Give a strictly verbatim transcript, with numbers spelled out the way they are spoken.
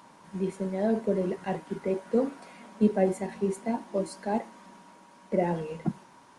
Diseñado por el arquitecto y paisajista Oskar Prager.